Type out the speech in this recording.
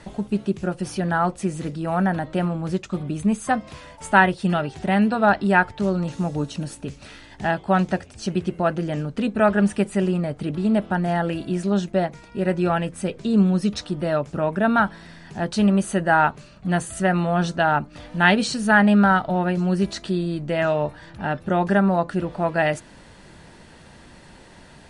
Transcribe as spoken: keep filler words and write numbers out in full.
okupiti profesionalci iz regiona na temu muzičkog biznisa, starih i novih trendova i aktualnih mogućnosti. Kontakt će biti podeljen u tri programske celine, tribine, paneli, izložbe i radionice i muzički deo programa. Čini mi se da nas sve možda najviše zanima ovaj muzički deo programa u okviru koga je